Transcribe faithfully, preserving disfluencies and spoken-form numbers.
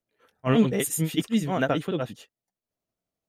En Non, langue mais c'est exclusivement un appareil photographique.